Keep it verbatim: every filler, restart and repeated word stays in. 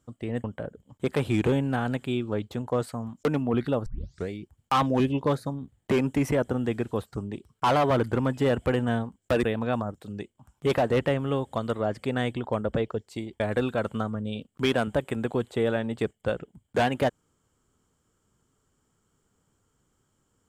తేనె. ఇక హీరోయిన్ నాన్నకి వైద్యం కోసం కొన్ని మూలికలు అవసరమయ్యాయి. ఆ మూలికల కోసం తేనె తీసి అతని దగ్గరికి వస్తుంది. అలా వాళ్ళిద్దరి మధ్య ఏర్పడిన పరి ప్రేమగా మారుతుంది. ఇక అదే టైంలో కొందరు రాజకీయ నాయకులు కొండపైకి వచ్చి పేడలు కడుతున్నామని, మీరంతా కిందకు వచ్చేయాలని చెప్తారు. దానికి